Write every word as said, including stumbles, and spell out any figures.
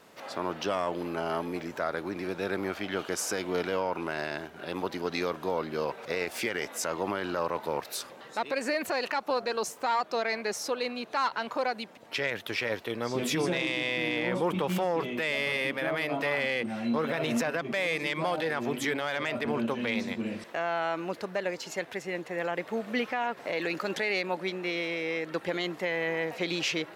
Sono già un, un militare, quindi vedere mio figlio che segue le orme è motivo di orgoglio e fierezza come il loro corso. La presenza del Capo dello Stato rende solennità ancora di più. Certo, certo, è un'emozione molto forte, veramente organizzata bene, Modena funziona veramente molto bene. Uh, molto bello che ci sia il Presidente della Repubblica e lo incontreremo, quindi doppiamente felici.